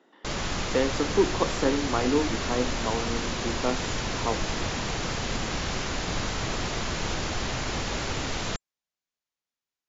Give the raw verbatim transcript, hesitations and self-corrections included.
There is a food court selling Milo behind Manuelita's house.